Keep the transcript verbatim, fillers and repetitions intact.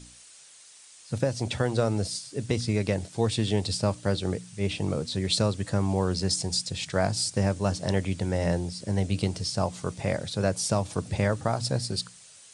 So fasting turns on this, it basically, again, forces you into self-preservation mode. So your cells become more resistant to stress, they have less energy demands, and they begin to self-repair. So that self-repair process is